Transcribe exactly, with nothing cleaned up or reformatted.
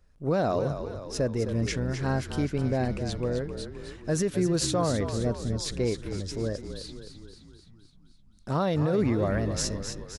"Well," said the adventurer, half keeping back his words, as if he was sorry to let them escape from his lips, "I know you are innocent,